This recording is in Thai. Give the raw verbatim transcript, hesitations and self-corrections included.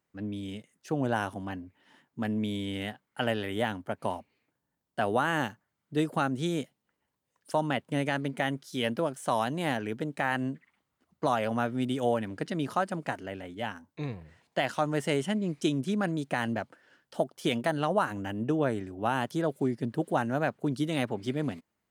มันมีช่วงเวลาของมัน มันมีอะไรหลาย ๆ อย่างประกอบ แต่ว่าด้วยความที่ ฟอร์แมต ในการเป็นการเขียนตัวอักษรเนี่ย หรือเป็นการปล่อยออกมาวิดีโอเนี่ย มันก็จะมีข้อจำกัดหลาย ๆ อย่าง แต่ conversation จริง ๆ ที่มันมีการแบบถกเถียงกันระหว่างนั้นด้วย หรือว่าที่เราคุยกันทุกวันว่าแบบคุณคิดยังไง ผมคิดไม่เหมือน